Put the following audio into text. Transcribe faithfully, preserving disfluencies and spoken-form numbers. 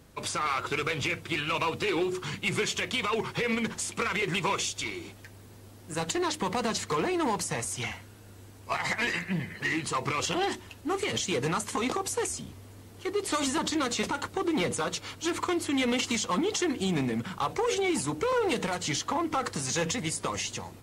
Psa, który będzie pilnował tyłów i wyszczekiwał hymn sprawiedliwości. Zaczynasz popadać w kolejną obsesję. I co, proszę? No wiesz, jedna z twoich obsesji. Kiedy coś zaczyna cię tak podniecać, że w końcu nie myślisz o niczym innym, a później zupełnie tracisz kontakt z rzeczywistością.